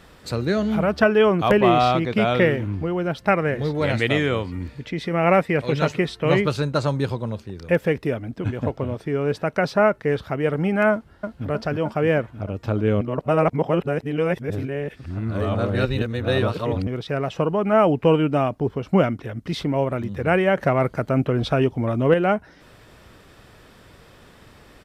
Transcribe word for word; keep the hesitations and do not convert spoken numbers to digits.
Chaldeón. Arratsaldeón, Félix y Quique. Tal? Muy buenas tardes. Muy buenas Bienvenido. Tardes. Muchísimas gracias. Pues nos, aquí estoy. Nos presentas a un viejo conocido. Efectivamente, un viejo conocido de esta casa, que es Javier Mina. Arratsaldeón, Javier. Arratsaldeón. Universidad de la Sorbona, autor de una pues muy amplia, amplísima obra literaria que abarca tanto el ensayo como la novela.